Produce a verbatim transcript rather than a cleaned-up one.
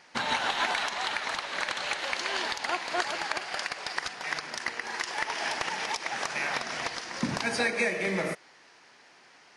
That's like, yeah, give him a